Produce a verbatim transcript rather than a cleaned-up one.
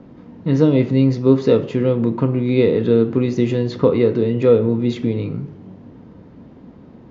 and some evenings both sets of children would congregate at the police station's courtyard to enjoy a movie screening